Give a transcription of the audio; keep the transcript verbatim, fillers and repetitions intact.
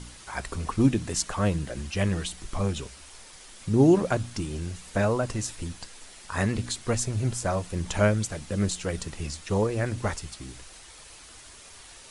had concluded this kind and generous proposal, Nur ad-Din fell at his feet, and expressing himself in terms that demonstrated his joy and gratitude,